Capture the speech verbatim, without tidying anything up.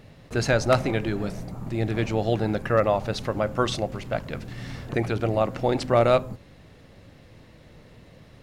This has nothing to do with the individual holding the current office from my personal perspective. I think there's been a lot of points brought up.